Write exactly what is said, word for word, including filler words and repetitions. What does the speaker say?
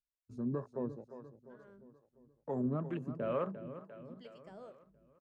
Son dos cosas. O un amplificador, Amplificador.